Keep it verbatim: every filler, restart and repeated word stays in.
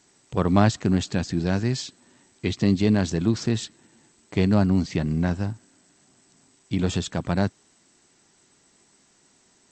por más que nuestras ciudades estén llenas de luces que no anuncian nada y los escaparates